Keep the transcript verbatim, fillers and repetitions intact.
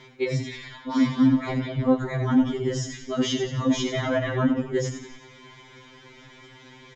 Is only one pregnant poker. I want to give this lotion and potion out, and I want to give this